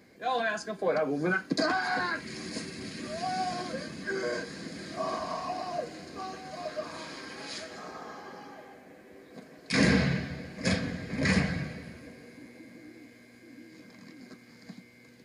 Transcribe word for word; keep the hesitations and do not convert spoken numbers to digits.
Ja, jeg skal få deg bommen, jeg.